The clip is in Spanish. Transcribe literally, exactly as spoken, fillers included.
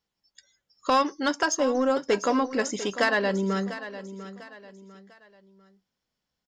Home no está seguro de cómo clasificar al animal.